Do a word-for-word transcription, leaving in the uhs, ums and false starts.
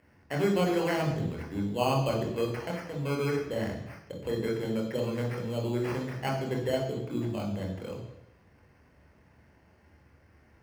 Everybody around him was being robbed by the grotesque and murderous bands that played their game of governments and revolutions after the death of Guzman Bento.